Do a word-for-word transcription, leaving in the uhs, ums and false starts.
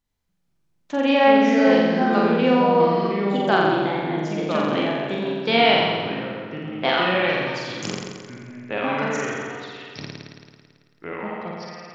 とりあえず、なんか無料期間みたいなやつでちょっとやってみて、で、あ、これ欲しい。なおかつ、これ欲しい。なおかつ